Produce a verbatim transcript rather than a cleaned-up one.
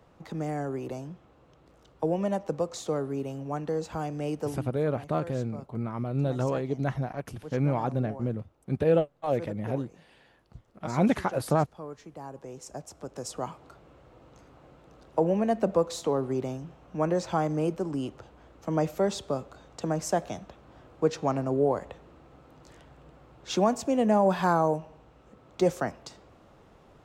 Chimera reading. A woman at the bookstore reading wonders how I made the السفرية رحتها كان كنا عملنا اللي هو جبنا احنا اكل فاهمني وقعدنا نعمله. انت ايه رأيك يعني هل عندك حق الصراحة؟ A woman at the bookstore reading wonders how I made the leap from my first book to my second, which won an award. She wants me to know how different